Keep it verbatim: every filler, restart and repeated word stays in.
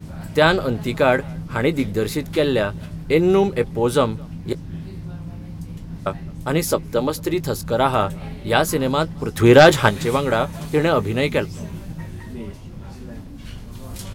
त्यान अंतिकाड हांणी दिग्दर्शीत केल्ल्या एन्नुम एप्पोझम आनी सप्तमस्त्री थस्कराहा ह्या सिनेमांत पृथ्वीराज हांचे वांगडा तिणें अभिनय केलो.